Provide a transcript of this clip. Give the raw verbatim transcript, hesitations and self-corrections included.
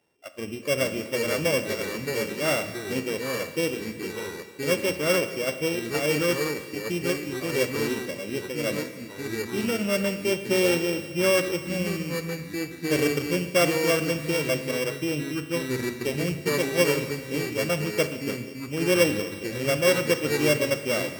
acredita radiosa della morte, ¿verdad? Medio hacer, sino que claro, se hace a ellos sentido y se le acredita radiosa de la morte. Y normalmente este Dios es un, se representa habitualmente en la iconografía incluso como un chico joven, ¿eh? Y además muy caprichoso, muy de la iglesia. El amor no se aprecia demasiado.